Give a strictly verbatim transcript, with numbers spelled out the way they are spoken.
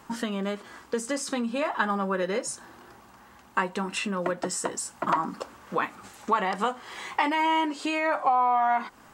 thing in it. There's this thing here. I don't know what it is. I don't know what this is. Um, when, whatever. And then here are